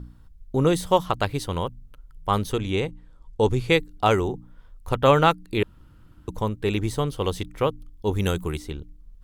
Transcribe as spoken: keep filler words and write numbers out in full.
ঊনৈশ শ সাতাশী চনত পাঞ্চোলীয়ে অভিষেক আৰু খতৰনাক ইৰাদা দুখন টেলিভিছন চলচ্চিত্ৰত অভিনয় কৰিছিল।